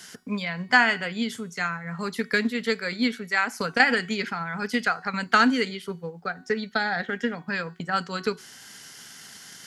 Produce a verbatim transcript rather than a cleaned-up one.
年代的艺术家，然后去根据这个艺术家所在的地方，然后去找他们当地的艺术博物馆，就一般来说这种会有比较多，就